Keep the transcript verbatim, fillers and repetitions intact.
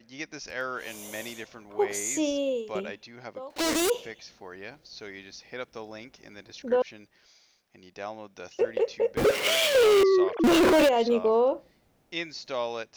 You get this error in many different ways, Oopsie. but I do have a quick fix for you. So you just hit up the link in the description and you download the thirty-two bit version of the software. Install it,